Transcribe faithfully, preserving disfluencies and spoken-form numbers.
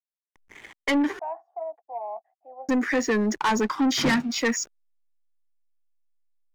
In the First World War, he was imprisoned as a conscientious